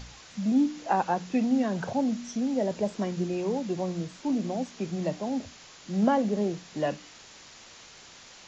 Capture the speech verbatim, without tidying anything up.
Blick a, a tenu un grand meeting à la place Maindeleo devant une foule immense qui est venue l'attendre, malgré la